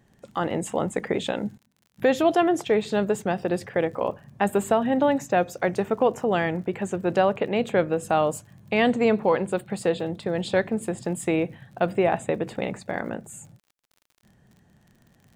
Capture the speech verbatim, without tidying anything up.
on insulin secretion. Visual demonstration of this method is critical, as the cell handling steps are difficult to learn because of the delicate nature of the cells and the importance of precision to ensure consistency of the assay between experiments.